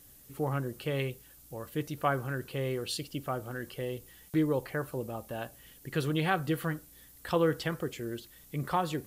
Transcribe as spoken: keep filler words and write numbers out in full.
four hundred K or fifty-five hundred K or sixty-five hundred K. Be real careful about that, because when you have different color temperatures, it can cause your